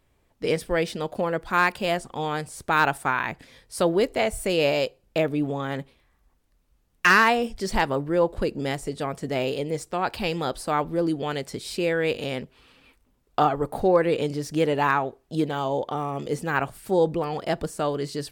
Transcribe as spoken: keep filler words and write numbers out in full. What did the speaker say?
the Inspirational Corner podcast on Spotify. So with that said, everyone, I just have a real quick message on today, and this thought came up, so I really wanted to share it and uh, record it and just get it out. You know, um, it's not a full blown episode. It's just